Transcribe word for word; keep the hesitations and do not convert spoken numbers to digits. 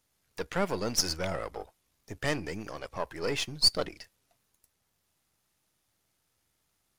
The prevalence is variable, depending on the population studied.